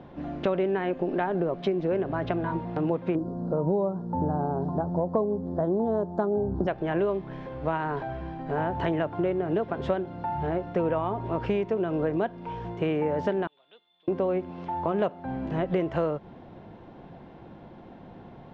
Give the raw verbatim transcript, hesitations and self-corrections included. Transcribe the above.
cho đến nay cũng đã được trên dưới là ba trăm năm. Một vị cờ vua là đã có công đánh tăng giặc nhà Lương và à, thành lập nên là nước Vạn Xuân. Đấy, từ đó khi tức là người mất thì dân làng chúng tôi có lập đấy, đền thờ.